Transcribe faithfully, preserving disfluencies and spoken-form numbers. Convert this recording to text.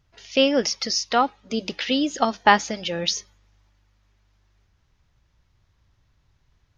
failed to stop the decrease of passengers.